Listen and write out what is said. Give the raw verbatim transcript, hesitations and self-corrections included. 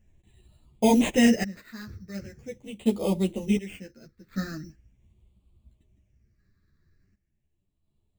Olmsted and his half-brother quickly took over the leadership of the firm.